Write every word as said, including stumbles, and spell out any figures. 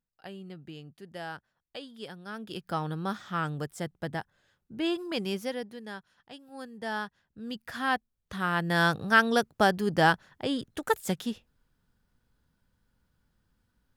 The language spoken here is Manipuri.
ꯑꯩꯅ ꯕꯦꯡꯛꯇꯨꯗ ꯑꯩꯒꯤ ꯑꯉꯥꯡꯒꯤ ꯑꯦꯀꯥꯎꯟꯠ ꯑꯃ ꯍꯥꯡꯕ ꯆꯠꯄꯗ ꯕꯦꯡꯛ ꯃꯦꯅꯦꯖꯔ ꯑꯗꯨꯅ ꯑꯩꯉꯣꯟꯗ ꯃꯤꯈꯥꯊꯥꯅ ꯉꯥꯡꯂꯛꯄ ꯑꯗꯨꯗ ꯑꯩ ꯇꯨꯀꯠꯆꯈꯤ꯫